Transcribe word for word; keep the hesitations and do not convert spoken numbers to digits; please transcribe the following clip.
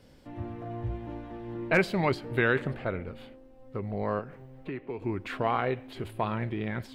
Edison was very competitive. The more people who had tried to find the answer